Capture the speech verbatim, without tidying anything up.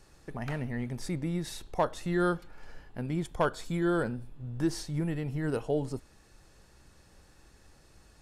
Stick my hand in here. You can see these parts here and these parts here and this unit in here that holds the